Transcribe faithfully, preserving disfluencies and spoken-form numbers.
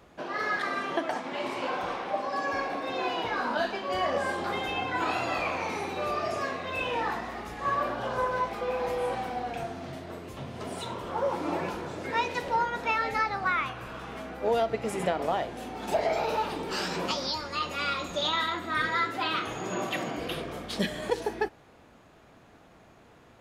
Look at this. Why is the polar bear not alive? Well, because he's not alive.